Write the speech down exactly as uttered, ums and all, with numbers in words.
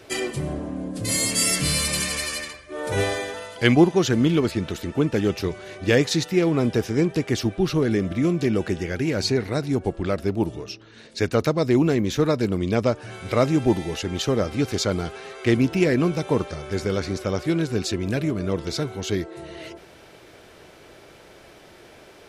En Burgos, en mil novecientos cincuenta y ocho, ya existía un antecedente que supuso el embrión de lo que llegaría a ser Radio Popular de Burgos. Se trataba de una emisora denominada Radio Burgos, emisora diocesana, que emitía en onda corta desde las instalaciones del Seminario Menor de San José